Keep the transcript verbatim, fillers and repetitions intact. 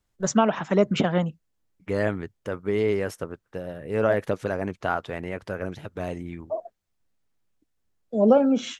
بسمع له حفلات مش اغاني. جامد. طب ايه يا اسطى بت... ايه رايك طب في الاغاني بتاعته؟ يعني ايه اكتر اغاني بتحبها ليه و... والله مش